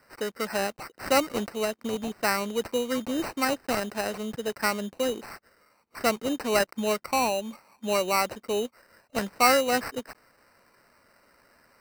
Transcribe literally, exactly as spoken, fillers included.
so perhaps some intellect may be found which will reduce my phantasm to the commonplace, some intellect more calm, more logical, and far less